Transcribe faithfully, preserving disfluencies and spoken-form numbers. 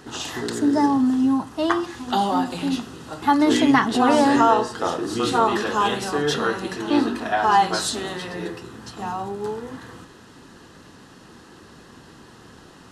现在我们用 A 还是 B？ 他们是哪国人？上卡流程还是跳舞？